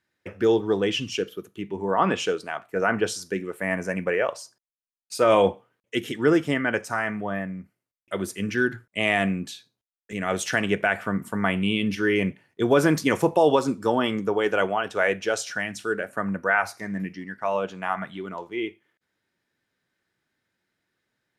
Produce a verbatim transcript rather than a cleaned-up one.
build relationships with the people who are on the shows now, because I'm just as big of a fan as anybody else. So it really came at a time when I was injured, and you know, I was trying to get back from from my knee injury, and it wasn't, you know, football wasn't going the way that I wanted to. I had just transferred from Nebraska and then to junior college, and now I'm at U N L V.